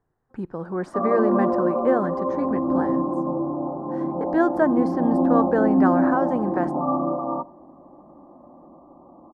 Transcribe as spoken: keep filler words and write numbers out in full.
people who are severely mentally ill into treatment plans. It builds on Newsom's twelve billion dollars housing investment.